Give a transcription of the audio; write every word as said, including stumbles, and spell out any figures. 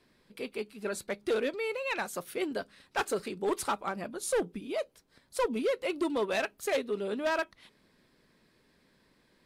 Kijk, ik, ik respecteer uw mening en als ze vinden dat ze geen boodschap aan hebben, so be it. So be it. Ik doe mijn werk, zij doen hun werk.